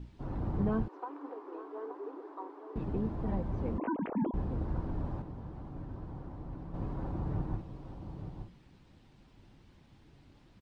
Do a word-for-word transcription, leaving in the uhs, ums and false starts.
Nach zweihundert Metern links auf B dreizehn.